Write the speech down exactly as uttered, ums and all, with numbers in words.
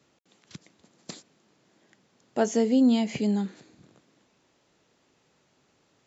позови не афину